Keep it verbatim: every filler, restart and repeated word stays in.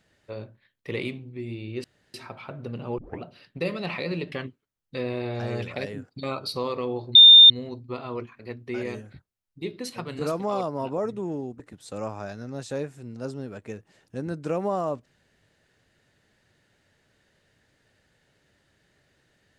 تلاقيه بيسحب حد من اول. لا دايما الحاجات اللي كان آه ايوه، الحاجات اللي ايوه، فيها اثاره وغموض بقى والحاجات دي ايوه. دي بتسحب الناس من اول الدراما ما حلقة. برضو بك بصراحة، يعني انا شايف ان لازم يبقى كده، لان الدراما